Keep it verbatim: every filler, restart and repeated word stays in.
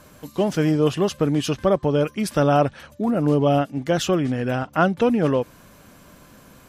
concedidos los permisos para poder instalar una nueva gasolinera. Antonio López.